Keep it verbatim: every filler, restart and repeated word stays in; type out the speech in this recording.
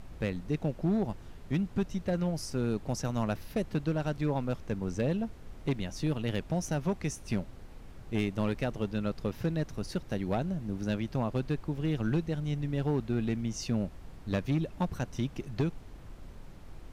rappel des concours, une petite annonce concernant la fête de la radio en Meurthe-et-Moselle et bien sûr les réponses à vos questions. Et dans le cadre de notre fenêtre sur Taïwan, nous vous invitons à redécouvrir le dernier numéro de l'émission La ville en pratique de